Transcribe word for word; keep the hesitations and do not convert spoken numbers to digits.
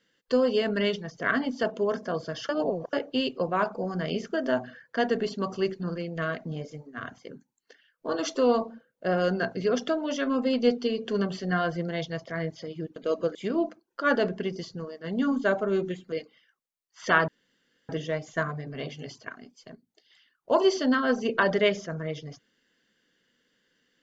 To je mrežna stranica Portal za škole i ovako ona izgleda kada bismo kliknuli na njezin naziv. Ono što još to možemo vidjeti, tu nam se nalazi mrežna stranica YouTube. Kada bi pritisnuli na nju, zapravo bismo sadržaj same mrežne stranice. Ovdje se nalazi adresa mrežne